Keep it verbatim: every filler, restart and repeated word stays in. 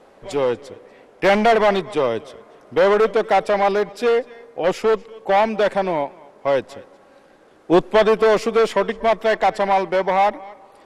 হয়েছে, টেন্ডার বাণিজ্য হয়েছে, ব্যবহৃত কাঁচামালের চেয়ে ওষুধ কম দেখানো হয়েছে, উৎপাদিত ওষুধের সঠিক মাত্রায় কাঁচামাল ব্যবহার